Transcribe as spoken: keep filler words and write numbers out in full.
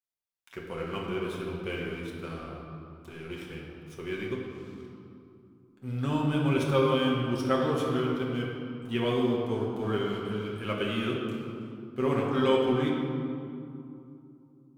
que por el nombre debe ser un periodista de origen soviético. No me he molestado en buscarlo, simplemente me he llevado por, por el, el, el apellido. Pero bueno, lo publico.